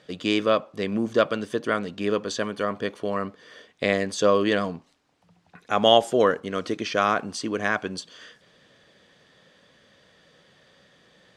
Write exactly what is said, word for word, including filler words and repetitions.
They gave up, they moved up in the fifth round, they gave up a seventh round pick for him. And so, you know, I'm all for it. You know, take a shot and see what happens.